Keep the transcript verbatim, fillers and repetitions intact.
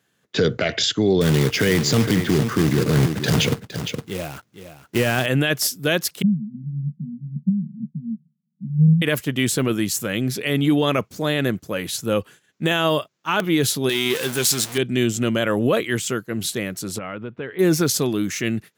to back to school, learning a trade, something to improve your learning potential. Potential. Yeah, yeah, yeah, and that's that's key. You'd have to do some of these things, and you want a plan in place, though. Now, obviously, this is good news no matter what your circumstances are, that there is a solution